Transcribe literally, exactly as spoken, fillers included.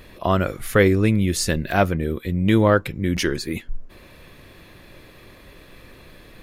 on Frelinghuysen Avenue in Newark, New Jersey.